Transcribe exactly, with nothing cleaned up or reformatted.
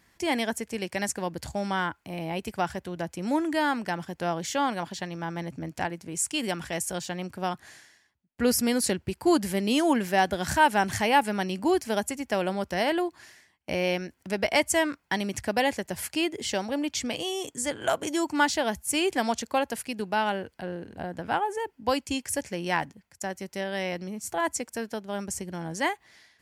אני רציתי להיכנס כבר בתחום, הייתי כבר אחרי תעודת אימון גם, גם אחרי תואר ראשון, גם אחרי שאני מאמנת מנטלית ועסקית, גם אחרי עשר שנים כבר פלוס מינוס של פיקוד וניהול והדרכה והנחיה ומנהיגות, ורציתי את העולמות האלו, ובעצם אני מתקבלת לתפקיד שאומרים לי, תשמעי, זה לא בדיוק מה שרצית, למרות שכל התפקיד דובר על, על, על הדבר הזה, בואי תהי קצת ליד, קצת יותר אדמיניסטרציה, קצת יותר דברים בסגנון הזה,